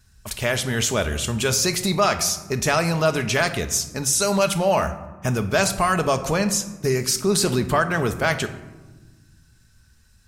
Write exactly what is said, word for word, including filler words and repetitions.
Cashmere sweaters from just sixty bucks, Italian leather jackets, and so much more. And the best part about Quince, they exclusively partner with Factory.